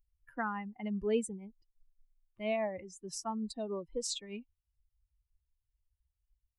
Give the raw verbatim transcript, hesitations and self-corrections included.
crime, and emblazon it. There is the sum total of history.